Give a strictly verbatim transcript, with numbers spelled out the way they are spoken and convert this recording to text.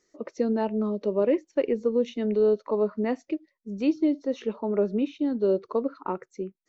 акціонерного товариства із залученням додаткових внесків здійснюється шляхом розміщення додаткових акцій.